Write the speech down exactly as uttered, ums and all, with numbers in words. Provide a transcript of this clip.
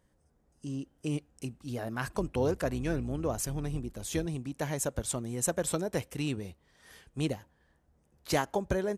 Y, y, y además con todo el cariño del mundo haces unas invitaciones, invitas a esa persona y esa persona te escribe, mira, ya compré la,